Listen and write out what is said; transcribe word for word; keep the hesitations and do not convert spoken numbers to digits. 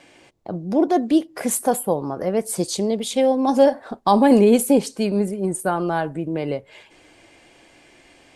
Burada bir kıstas olmalı. Evet, seçimli bir şey olmalı ama neyi seçtiğimizi insanlar bilmeli.